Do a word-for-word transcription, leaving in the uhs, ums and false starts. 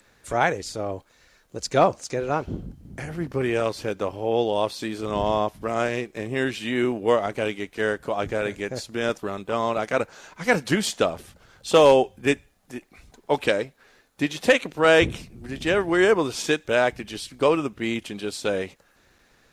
Friday, so let's go. Let's get it on. Everybody else had the whole off season off, right? And here's you. Where I got to get Garrett Cole, I got to get Smith, Rondon. I got to, I got to do stuff. So did, did, okay. Did you take a break? Did you ever? Were you able to sit back? Did you just go to the beach and just say,